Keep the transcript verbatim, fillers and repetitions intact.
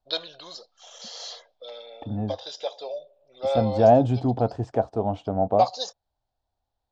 deux mille douze. Euh, Patrice Carteron. Ça me dit rien du tout, Patrice Carteron, je te mens pas. Patrice